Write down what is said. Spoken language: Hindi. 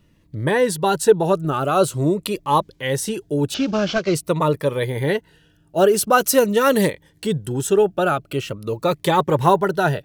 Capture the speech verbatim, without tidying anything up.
मैं इस बात से बहुत नाराज़ हूँ कि आप ऐसी ओछी भाषा का इस्तेमाल कर रहे हैं और इस बात से अनजान हैं कि दूसरों पर आपके शब्दों का क्या प्रभाव पड़ता है।